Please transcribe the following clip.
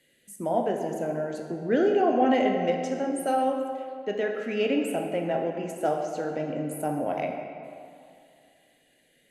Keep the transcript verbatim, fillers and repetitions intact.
Small business owners really don't want to admit to themselves that they're creating something that will be self serving in some way.